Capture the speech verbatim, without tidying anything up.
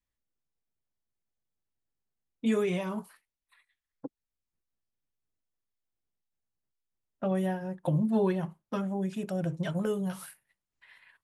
Vui vậy không? Tôi à, cũng vui không? Tôi vui khi tôi được nhận lương không?